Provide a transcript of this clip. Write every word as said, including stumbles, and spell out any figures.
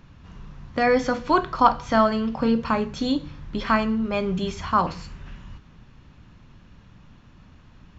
there is a food court selling Kueh Pie Tee behind Mandy's house